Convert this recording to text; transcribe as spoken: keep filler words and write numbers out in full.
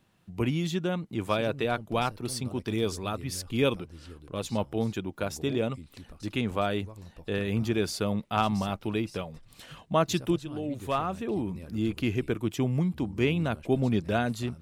Brígida e vai até a quatrocentos e cinquenta e três, lado esquerdo, próximo à ponte do Castelhano, de quem vai é, em direção a Mato Leitão. Uma atitude louvável e que repercutiu muito bem na comunidade